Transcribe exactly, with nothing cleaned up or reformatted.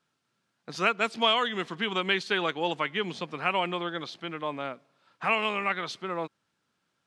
And so that, that's my argument for people that may say, like, well, if I give them something, how do I know they're going to spend it on that? How do I know they're not going to spend it on